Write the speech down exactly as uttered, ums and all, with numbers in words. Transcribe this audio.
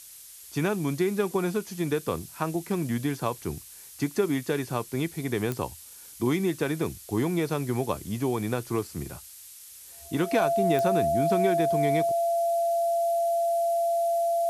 지난 문재인 정권에서 추진됐던 한국형 뉴딜 사업 중 직접 일자리 사업 등이 폐기되면서 노인 일자리 등 고용 예산 규모가 이조 원이나 줄었습니다. 이렇게 아낀 예산은 윤석열 대통령의